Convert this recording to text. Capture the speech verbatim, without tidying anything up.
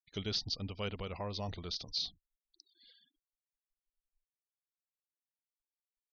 distance and divided by the horizontal distance.